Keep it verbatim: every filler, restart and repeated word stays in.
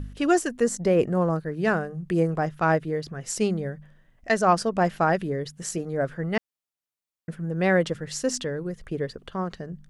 He was at this date no longer young, being by five years my senior, as also by five years the senior of her nephew, from the marriage of her sister with Peters of Taunton.